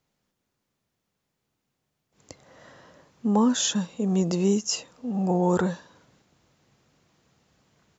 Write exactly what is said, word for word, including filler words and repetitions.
маша и медведь горы